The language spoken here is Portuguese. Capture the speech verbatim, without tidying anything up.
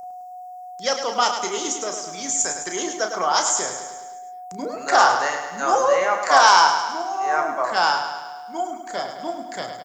Ia tomar três da Suíça? Três da Croácia? Nunca! Não, né? Não, nunca! Nem a pau. Nunca! Nem a pau. Nunca! Nunca!